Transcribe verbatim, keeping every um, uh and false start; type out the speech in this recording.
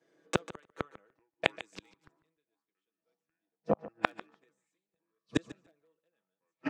top right corner and is linked in the description box below. Adding this disentangled element